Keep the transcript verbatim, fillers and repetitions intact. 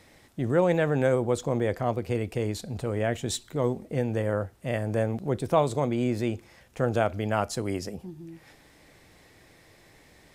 You really never know what's going to be a complicated case until you actually go in there, and then what you thought was going to be easy turns out to be not so easy. Mm-hmm.